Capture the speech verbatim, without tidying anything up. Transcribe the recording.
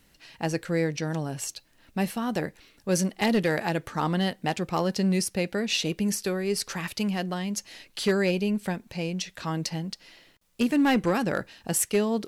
As a career journalist, my father was an editor at a prominent metropolitan newspaper, shaping stories, crafting headlines, curating front-page content. Even my brother, a skilled